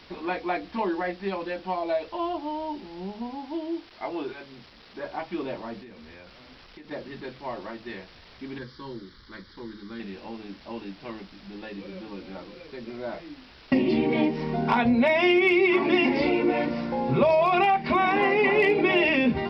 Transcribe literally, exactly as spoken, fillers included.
Like like Tori right there on that part, like oh, oh, oh, oh. I want that, that. I feel that right there, man. Hit that, hit that part right there. Give me that soul, like Tori the lady. Only, only Tori the lady can do it. Check it out. I name it, Lord, I claim it.